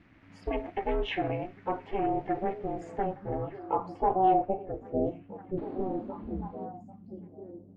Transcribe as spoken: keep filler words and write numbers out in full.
Smith eventually obtained the written statement of Sonia's victim from the